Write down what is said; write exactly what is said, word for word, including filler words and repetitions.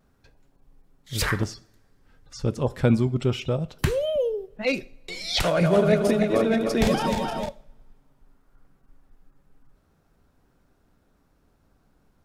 Okay, das, das war jetzt auch kein so guter Start. Hey! Oh, ich wollte wegziehen, ich wollte wegziehen.